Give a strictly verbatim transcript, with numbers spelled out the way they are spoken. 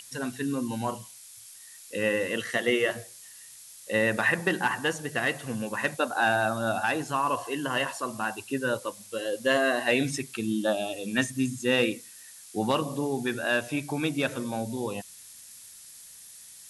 مثلا فيلم الممر، آه، الخلية. آه، بحب الأحداث بتاعتهم، وبحب أبقى عايز أعرف إيه اللي هيحصل بعد كده. طب ده هيمسك ال- الناس دي إزاي؟ وبرضه بيبقى في كوميديا في الموضوع يعني.